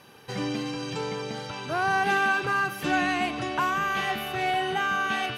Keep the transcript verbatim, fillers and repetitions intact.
But I'm afraid I feel like